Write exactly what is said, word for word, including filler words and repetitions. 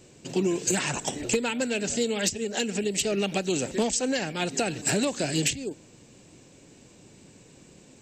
يقولوا يحرقوا كما عملنا ال اثنين وعشرين ألف اللي مشاو لامبادوزا ما وصلناها مع الطالب هذوك يمشيوا